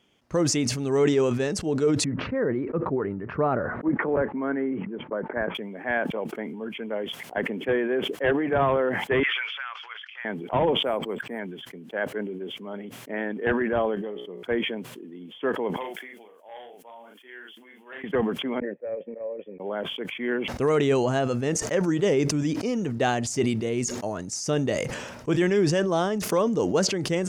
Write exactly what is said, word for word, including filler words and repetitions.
Proceeds from the rodeo events will go to charity, according to Trotter. We collect money just by passing the hats, sell pink merchandise. I can tell you this, every dollar stays in Southwest Kansas. All of Southwest Kansas can tap into this money, and every dollar goes to a patient. The Circle of Hope people are all volunteers. We've raised over two hundred thousand dollars in the last six years. The rodeo will have events every day through the end of Dodge City Days on Sunday. With your news headlines from the Western Kansas